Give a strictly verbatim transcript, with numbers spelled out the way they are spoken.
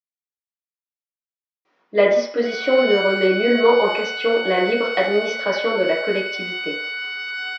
La disposition ne remet nullement en question la libre administration de la collectivité.